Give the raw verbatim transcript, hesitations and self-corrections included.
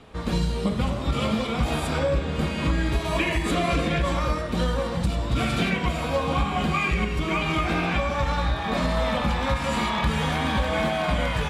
But don't know what I said. Need to get hot, girl. Let's get it back. Oh, where you going?